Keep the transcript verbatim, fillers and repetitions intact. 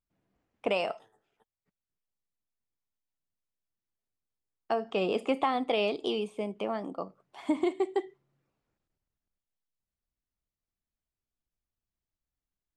creo. Ok, es que estaba entre él y Vicente Van Gogh.